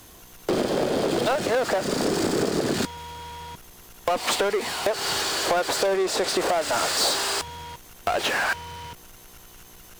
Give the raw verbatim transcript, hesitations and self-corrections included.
Oh, okay. Flaps thirty. Yep. Flaps thirty, sixty-five knots. Roger.